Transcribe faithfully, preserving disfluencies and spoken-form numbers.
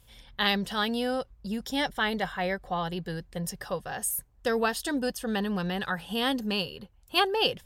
I'm telling you, you can't find a higher quality boot than Tecovas. Their Western boots for men and women are handmade. Handmade